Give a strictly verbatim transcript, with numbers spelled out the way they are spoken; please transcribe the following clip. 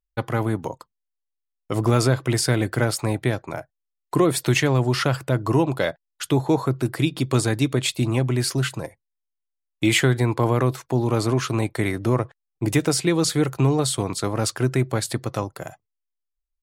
а правый бок. В глазах плясали красные пятна. Кровь стучала в ушах так громко, что хохот и крики позади почти не были слышны. Еще один поворот в полуразрушенный коридор, где-то слева сверкнуло солнце в раскрытой пасти потолка.